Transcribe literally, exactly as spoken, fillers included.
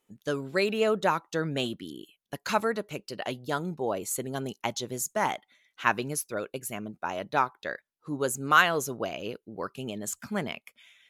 The Radio Doctor Maybe. The cover depicted a young boy sitting on the edge of his bed, having his throat examined by a doctor who was miles away working in his clinic.